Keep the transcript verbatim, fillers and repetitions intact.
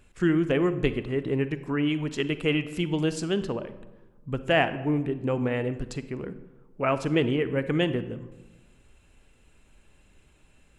True, they were bigoted in a degree which indicated feebleness of intellect, but that wounded no man in particular, while to many it recommended them.